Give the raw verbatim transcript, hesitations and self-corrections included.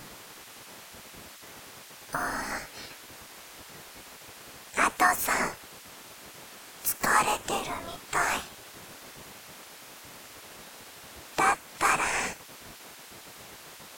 ガトさん、疲れてるみたい。だったら